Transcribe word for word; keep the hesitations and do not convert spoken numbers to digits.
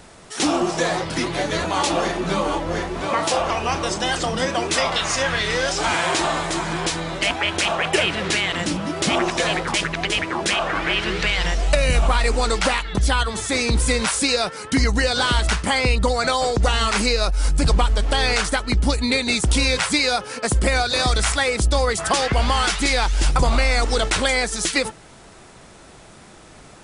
Who's that peeking in my window? My folk don't understand, so they don't take it serious. David Bannon. David Bannon. Everybody wanna rap, but y'all don't seem sincere. Do you realize the pain going on round here? Think about the things that we putting in these kids' ear. It's parallel to slave stories told by my dear. I'm a man with a plan since fifth.